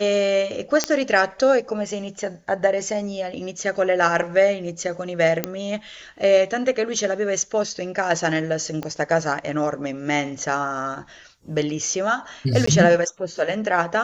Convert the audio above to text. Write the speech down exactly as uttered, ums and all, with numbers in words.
E, e questo ritratto è come se inizia a dare segni, inizia con le larve, inizia con i vermi, eh, tant'è che lui ce l'aveva esposto in casa, nel- in questa casa enorme, immensa, bellissima, e lui ce Mhm. l'aveva esposto all'entrata